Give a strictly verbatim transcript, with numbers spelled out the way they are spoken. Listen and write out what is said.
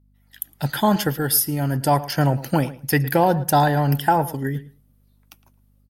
A controversy on a doctrinal point: Did God die on Calvary?